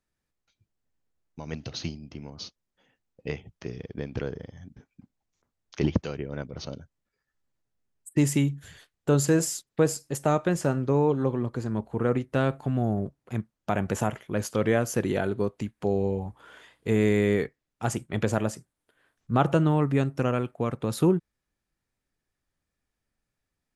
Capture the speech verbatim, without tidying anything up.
momentos íntimos este, dentro de, de la historia de una persona. Sí, sí. Entonces, pues estaba pensando lo, lo que se me ocurre ahorita como em- para empezar, la historia sería algo tipo, eh, así, empezarla así. Marta no volvió a entrar al cuarto azul.